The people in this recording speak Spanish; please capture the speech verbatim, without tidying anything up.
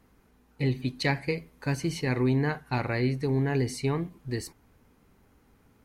El fichaje casi se arruina a raíz de una lesión de Smith.